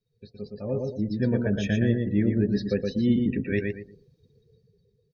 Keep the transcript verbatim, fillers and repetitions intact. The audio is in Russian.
стал свидетелем окончания периода деспотии и репрессий.